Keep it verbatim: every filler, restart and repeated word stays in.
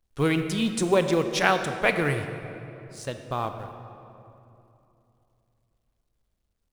"For indeed to wed your child to beggary," said Barbara.